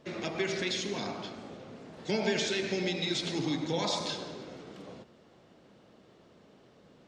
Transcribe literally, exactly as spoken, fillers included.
aperfeiçoado. Conversei com o ministro Rui Costa,